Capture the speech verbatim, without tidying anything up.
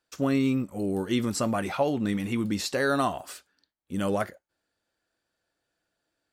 swing or even somebody holding him, and he would be staring off, you know, like